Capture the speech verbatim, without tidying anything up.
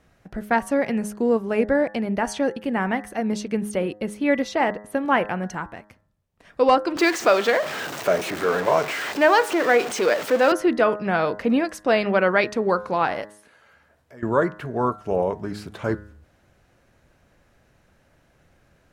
a professor in the School of Labor and Industrial Economics at Michigan State, is here to shed some light on the topic. Well, welcome to Exposure. Thank you very much. Now let's get right to it. For those who don't know, can you explain what a right-to-work law is? A right-to-work law, at least the type